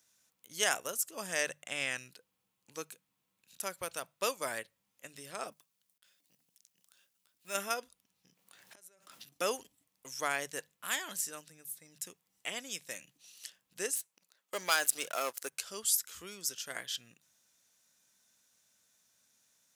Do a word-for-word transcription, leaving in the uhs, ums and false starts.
Yeah, let's go ahead and look talk about that boat ride in the hub. The hub has a boat ride that I honestly don't think it's themed to anything. This reminds me of the Coast Cruise attraction.